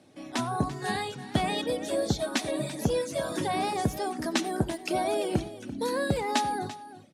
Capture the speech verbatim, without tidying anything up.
All night, baby, use your hands, use your hands to communicate. My